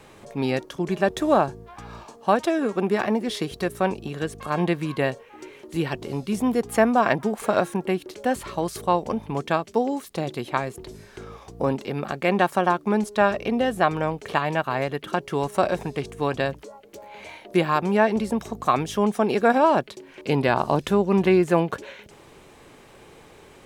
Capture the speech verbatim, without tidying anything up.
mir Trudilatur. Heute hören wir eine Geschichte von Iris Brandewide. Sie hat in diesem Dezember ein Buch veröffentlicht, das Hausfrau und Mutter berufstätig heißt und im Agenda Verlag Münster in der Sammlung Kleine Reihe Literatur veröffentlicht wurde. Wir haben ja in diesem Programm schon von ihr gehört, in der Autorenlesung.